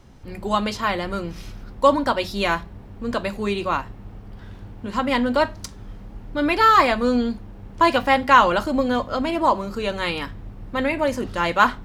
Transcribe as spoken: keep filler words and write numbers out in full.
กูว่าไม่ใช่แล้วมึงก็มึงกลับไปเคลียร์มึงกลับไปคุยดีกว่าหรือถ้าไม่งั้นมึงก็มันไม่ได้อ่ะมึงไปกับแฟนเก่าแล้วคือมึงเออไม่ได้บอกมึงคือยังไงอ่ะมันไม่บริสุทธิ์ใจปะ